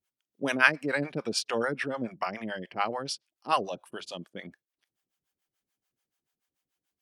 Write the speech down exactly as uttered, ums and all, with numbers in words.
When I get into the storage room in Binary Towers, I'll look for something.